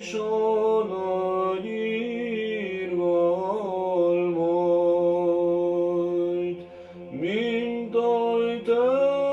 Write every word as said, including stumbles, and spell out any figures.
a nyírval majd, mint ahogy te